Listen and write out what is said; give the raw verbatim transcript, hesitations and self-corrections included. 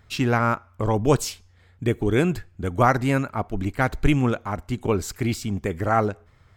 și la roboți. De curând, The Guardian a publicat primul articol scris integral